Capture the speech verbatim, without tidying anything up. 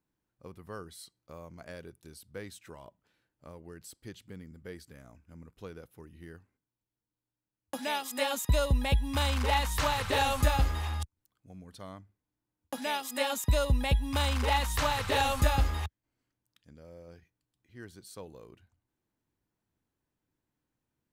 of the verse, um, I added this bass drop uh, where it's pitch bending the bass down. I'm going to play that for you here. No, still school, make money, that's what though. One more time. No, still school, make money, that's what though. And uh, here's it soloed.